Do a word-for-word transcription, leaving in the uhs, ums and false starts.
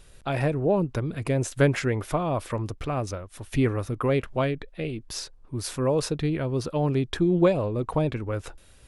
I had warned them against venturing far from the plaza for fear of the great white apes, whose ferocity I was only too well acquainted with.